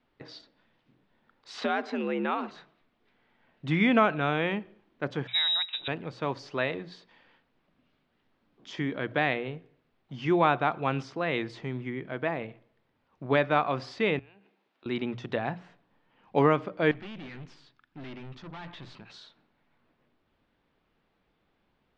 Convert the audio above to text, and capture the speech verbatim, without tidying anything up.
Certainly not. Do you not know that to present yourselves slaves to obey, you are that one slaves whom you obey, whether of sin leading to death, or of obedience leading to righteousness?